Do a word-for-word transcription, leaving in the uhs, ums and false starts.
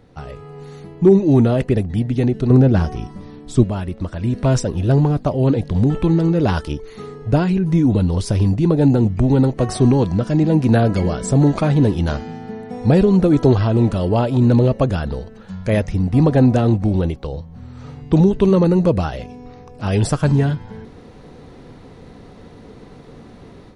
Ay, noong una ay pinagbibigyan ito ng lalaki, subalit makalipas ang ilang mga taon ay tumutol ng lalaki dahil di umano sa hindi magandang bunga ng pagsunod na kanilang ginagawa sa mungkahi ng ina. Mayroon daw itong halong gawain ng mga pagano, kaya't hindi maganda ang bunga nito. Tumutol naman ang babae. Ayon sa kanya,